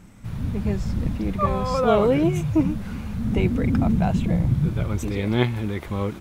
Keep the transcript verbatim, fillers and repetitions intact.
Because if you'd go oh, slowly, they break off faster. Did that one stay in there? Or did they come out?